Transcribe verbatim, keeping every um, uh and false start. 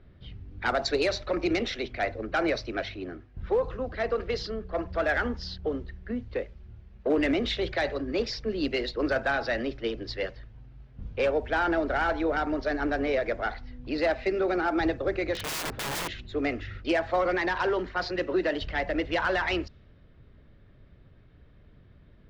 Aber zuerst kommt die Menschlichkeit und dann erst die Maschinen. Vor Klugheit und Wissen kommt Toleranz und Güte. Ohne Menschlichkeit und Nächstenliebe ist unser Dasein nicht lebenswert. Aeroplane und Radio haben uns einander näher gebracht. Diese Erfindungen haben eine Brücke geschlagen von Mensch zu Mensch. Sie erfordern eine allumfassende Brüderlichkeit, damit wir alle eins sind.